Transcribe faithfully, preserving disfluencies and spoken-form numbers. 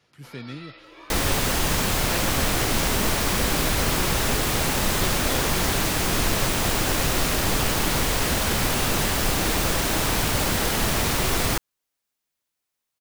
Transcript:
plus finir.